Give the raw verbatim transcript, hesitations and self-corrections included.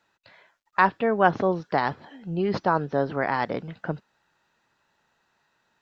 After Wessel's death, new stanzas were added, composed by Johann Sebastian Bach.